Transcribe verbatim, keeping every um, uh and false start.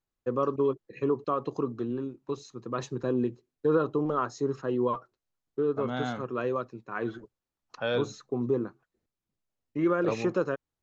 برضو الحلو بتاعه تخرج بالليل، بص ما تبقاش متلج، تقدر تقوم من على السرير في اي وقت، تقدر تمام. تسهر لاي وقت انت عايزه. حلو. بص قنبله. تيجي بقى طب و- للشتاء،